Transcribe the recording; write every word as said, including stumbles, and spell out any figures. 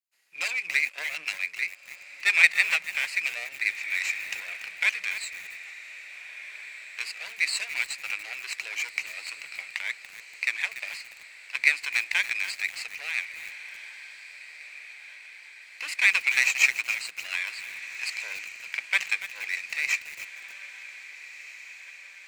Knowingly or unknowingly, they might end up passing along the information to our competitors. There's only so much that a non-disclosure clause in the contract can help us against an antagonistic supplier. This kind of relationship with our suppliers is called a competitive orientation.